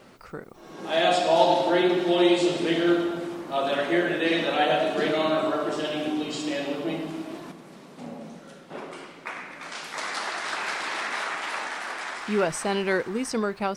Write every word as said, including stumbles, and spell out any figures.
crew. I ask all the great employees of Vigor uh, that are here today that I have the great honor of representing to please stand with me. U S Senator Lisa Murkowski